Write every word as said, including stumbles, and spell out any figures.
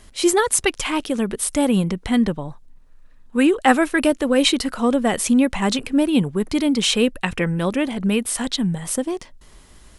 She's not spectacular but steady and dependable. Will you ever forget the way she took hold of that senior pageant committee and whipped it into shape after Mildred had made such a mess of it?